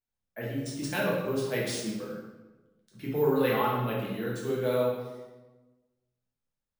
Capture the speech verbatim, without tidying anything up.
Uh, he's he's kind of a post-hype sleeper. People were really on him, like, a year or two ago.